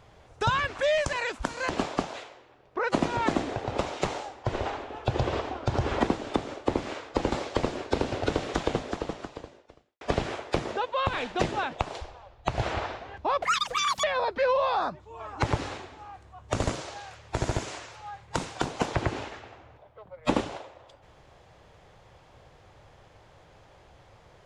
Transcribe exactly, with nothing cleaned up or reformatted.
Там пидоры! Прыгай! Давай, давай! Оп, бегом!